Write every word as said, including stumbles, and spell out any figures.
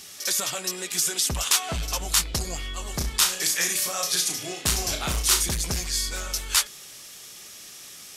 It's a hundred niggas in the spot. I won't keep going. It's eighty-five just to walk on. I don't talk to these niggas.